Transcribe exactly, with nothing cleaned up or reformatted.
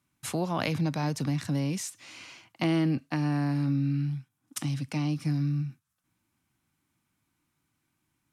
vooral even naar buiten ben geweest. En um, even kijken.